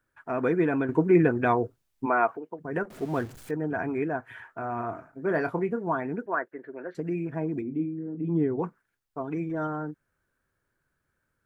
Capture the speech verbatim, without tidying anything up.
Ờ, bởi vì là mình cũng đi lần đầu mà cũng không phải đất của mình, cho nên là anh nghĩ là ờ, với lại là không đi nước ngoài nữa. Nước ngoài thì thường là nó sẽ đi hay bị đi đi nhiều quá, còn đi ờ,